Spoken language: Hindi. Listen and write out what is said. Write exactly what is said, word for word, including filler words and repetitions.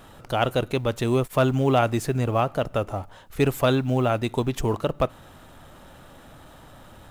कार करके बचे हुए फल मूल आदि से निर्वाह करता था। फिर फल मूल आदि को भी छोड़कर